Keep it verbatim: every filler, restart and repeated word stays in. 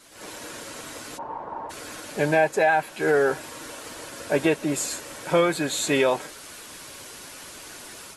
And that's after I get these hoses sealed.